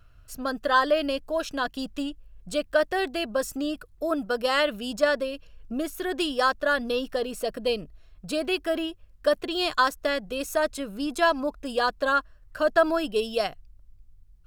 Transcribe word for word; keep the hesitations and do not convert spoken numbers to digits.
मंत्रालय ने घोशना कीती जे कतर दे बसनीक हून बगैर वीजा दे मिस्र दी यात्रा नेईं करी सकदे न, जेह्‌दे करी कतरियें आस्तै देसा च वीजा मुक्त यात्रा खत्म होई गेई ऐ।